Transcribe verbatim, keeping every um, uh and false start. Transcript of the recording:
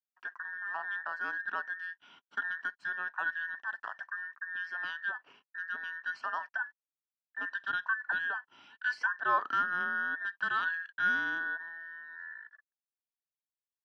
tecnologica centrata di fermentazione al vino portata con divisa media, mediamente salata. Manteggiare con cura e sopra eh, metterei eh,